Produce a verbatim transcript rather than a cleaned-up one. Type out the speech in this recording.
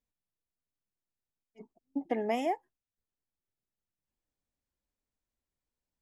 في المية.